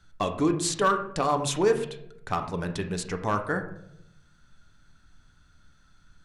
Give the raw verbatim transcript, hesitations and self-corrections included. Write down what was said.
"A good start, Tom Swift," complimented Mister Parker.